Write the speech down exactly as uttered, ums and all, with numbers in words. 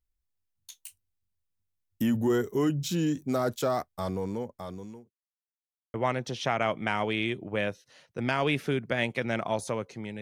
Igwe ojii na-acha anụnụ anụnụ. I wanted to shout out Maui with the Maui Food Bank and then also a community